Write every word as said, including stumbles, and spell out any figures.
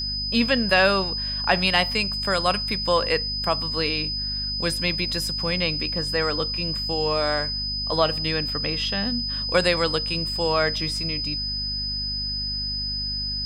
Even though, I mean, I think for a lot of people, it probably was maybe disappointing because they were looking for a lot of new information, or they were looking for juicy new details.